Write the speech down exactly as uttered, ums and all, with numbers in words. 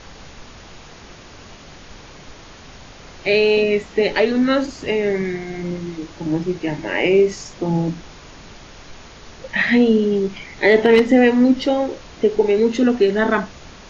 Este, hay unos, em, ¿cómo se llama esto? Ay, allá también se ve mucho, se come mucho lo que es la